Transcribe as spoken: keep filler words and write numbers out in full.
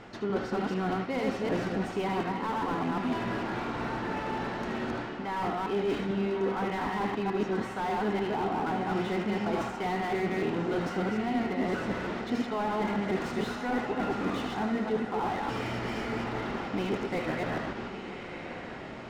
It looks something like this, as you can see I have an outline on it. Now, if you are not happy with the size of the outline, which I think by standard it would look something like this, just go ahead and fix your stroke width, which I'm going to do five. Make it bigger.